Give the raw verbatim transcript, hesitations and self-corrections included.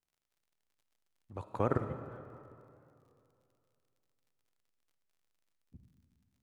بكر.